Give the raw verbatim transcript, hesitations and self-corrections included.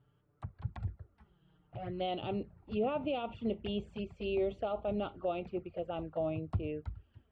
And then I'm you have the option to B C C yourself. I'm not going to because I'm going to